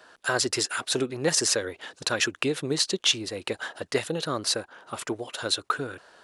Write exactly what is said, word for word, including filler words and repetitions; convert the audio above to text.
as it is absolutely necessary that I should give Mister Cheesacre a definite answer after what has occurred.